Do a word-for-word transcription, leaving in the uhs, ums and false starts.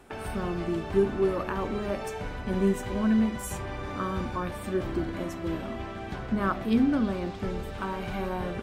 from the Goodwill outlet, and these ornaments um, are thrifted as well. Now in the lanterns I have